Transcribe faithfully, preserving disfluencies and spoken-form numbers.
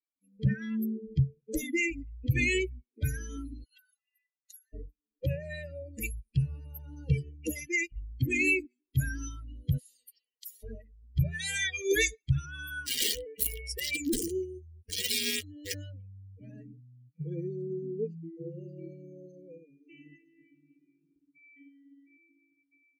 Leading me round where we are, leading me round where we are. Say you right where we are.